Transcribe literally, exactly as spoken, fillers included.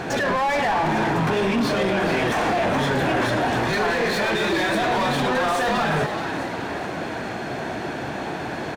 Mister Royda.